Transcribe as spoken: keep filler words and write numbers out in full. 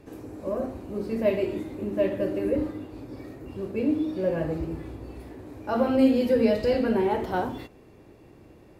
और दूसरी side insert करते हुए लूपिंग लगा देंगे। अब हमने ये जो हेयर स्टाइल बनाया था